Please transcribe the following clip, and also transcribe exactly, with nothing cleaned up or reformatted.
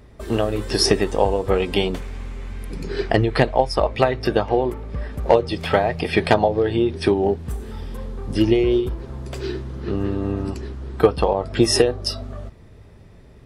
No need to set it all over again. And you can also apply it to the whole audio track. If you come over here to delay, um, go to our preset,